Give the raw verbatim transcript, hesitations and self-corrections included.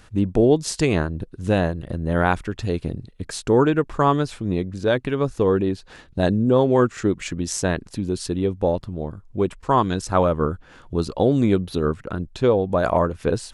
The bold stand then and thereafter taken extorted a promise from the executive authorities that no more troops should be sent through the city of Baltimore, which promise, however, was only observed until, by artifice,